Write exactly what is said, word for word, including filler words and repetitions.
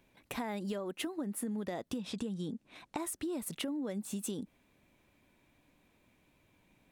看有中文字幕的电视电影 S B S 中文集锦。